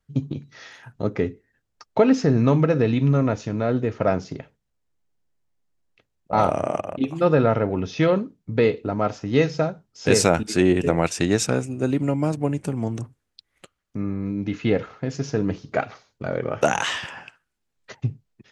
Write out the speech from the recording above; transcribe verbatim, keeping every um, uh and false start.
Ok. ¿Cuál es el nombre del himno nacional de Francia? A. Ah, Himno de la Revolución. B. La Marsellesa. C. esa, sí, la Liberté. Marsellesa es el himno más bonito del mundo. Mm, difiero. Ese es el mexicano, la verdad. Ah,